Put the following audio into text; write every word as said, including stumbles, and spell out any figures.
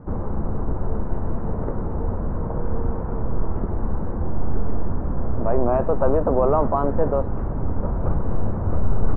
भाई मैं तो तभी तो बोल रहा हूँ पाँच से दस